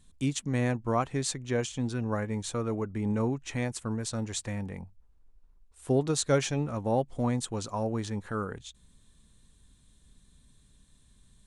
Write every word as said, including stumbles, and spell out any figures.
Each man brought his suggestions in writing so there would be no chance for misunderstanding. Full discussion of all points was always encouraged.